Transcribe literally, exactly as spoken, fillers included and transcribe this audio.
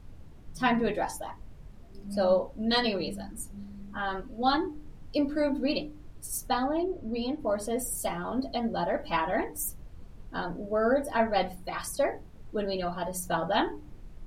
Time to address that. So many reasons. Um, one, improved reading. Spelling reinforces sound and letter patterns. Um, words are read faster when we know how to spell them.